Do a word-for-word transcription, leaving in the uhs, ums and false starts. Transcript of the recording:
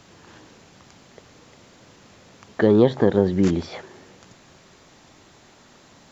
конечно разбились